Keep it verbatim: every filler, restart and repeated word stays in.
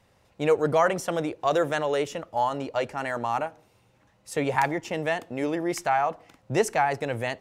You know, regarding some of the other ventilation on the Icon Airmada, so you have your chin vent, newly restyled. This guy is going to vent